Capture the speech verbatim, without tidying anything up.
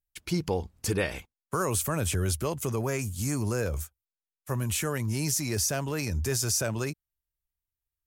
people today. Burrow's furniture is built for the way you live. From ensuring easy assembly and disassembly